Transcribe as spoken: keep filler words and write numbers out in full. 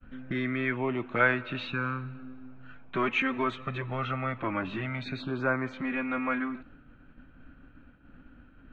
ими волю каетеся. Точию, Господи Боже мой, помози ми, со слезами смиренно молю.